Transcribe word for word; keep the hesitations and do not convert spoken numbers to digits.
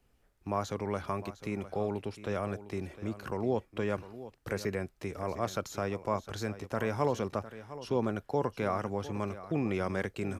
Maaseudulle hankittiin koulutusta ja annettiin mikroluottoja. Presidentti Al-Assad sai jopa presidentti Tarja Haloselta Suomen korkea-arvoisimman kunniamerkin